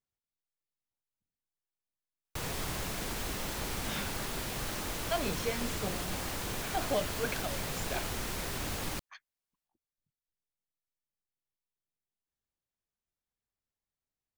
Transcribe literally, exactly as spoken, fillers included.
那你先说，我思考一下。